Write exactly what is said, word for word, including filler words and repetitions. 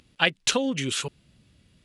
I told you so.